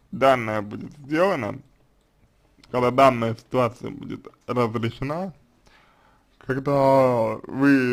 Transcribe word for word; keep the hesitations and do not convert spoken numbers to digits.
данное будет сделано, когда данная ситуация будет разрешена, когда вы